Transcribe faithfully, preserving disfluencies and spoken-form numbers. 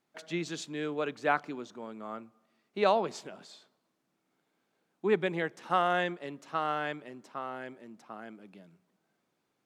Jesus knew what exactly was going on. He always knows. We have been here time and time and time and time again.